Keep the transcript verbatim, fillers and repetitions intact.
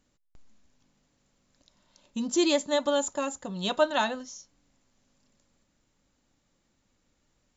интересная была сказка мне понравилась